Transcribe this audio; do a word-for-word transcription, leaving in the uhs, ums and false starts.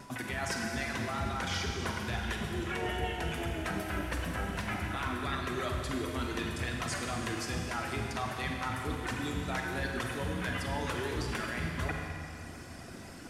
Off the gas and man alive, I should on that little I wound her up to one hundred ten, I spit on her set, got a hit top, damn my foot look like leather flow, that's all there is, and there ain't no